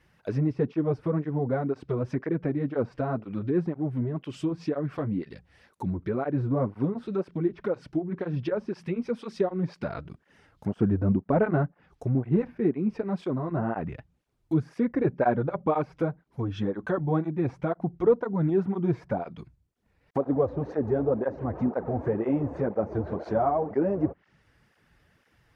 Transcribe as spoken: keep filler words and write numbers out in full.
As iniciativas foram divulgadas pela Secretaria de Estado do Desenvolvimento Social e Família, como pilares do avanço das políticas públicas de assistência social no Estado, consolidando o Paraná como referência nacional na área. O secretário da pasta, Rogério Carboni, destaca o protagonismo do Estado. Foz do Iguaçu sediando a décima quinta Conferência da Ação Social, grande